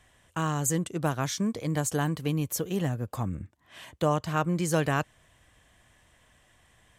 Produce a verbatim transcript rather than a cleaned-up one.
A. sind überraschend in das Land Venezuela gekommen. Dort haben die Soldaten